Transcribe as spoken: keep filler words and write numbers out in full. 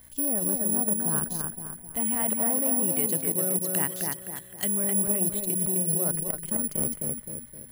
Here was another class that had all they needed of the world's best and were engaged in doing work that counted.